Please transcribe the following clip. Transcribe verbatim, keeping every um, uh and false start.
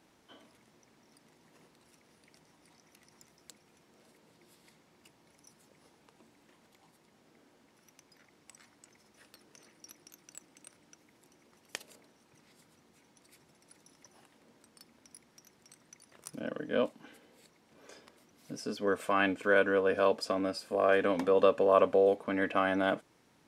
There we go. This is where fine thread really helps on this fly. You don't build up a lot of bulk when you're tying that.